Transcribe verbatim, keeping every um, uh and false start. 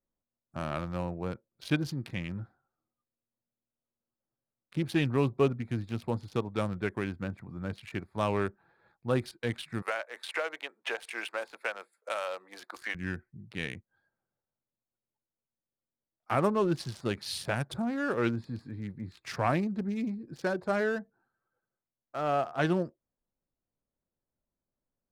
Uh, I don't know what Citizen Kane. Keeps saying Rosebud because he just wants to settle down and decorate his mansion with a nicer shade of flower. Likes extrava extravagant gestures, massive fan of, uh, musical theater, gay. I don't know this is, like, satire or this is he he's trying to be satire. Uh, I don't